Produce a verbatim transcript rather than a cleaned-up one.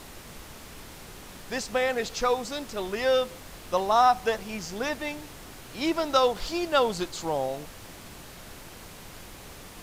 This man has chosen to live the life that he's living, even though he knows it's wrong,